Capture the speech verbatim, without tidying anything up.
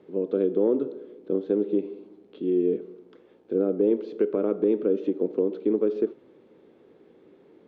Volta Redonda, então temos que, que treinar bem, se preparar bem para esse confronto, que não vai ser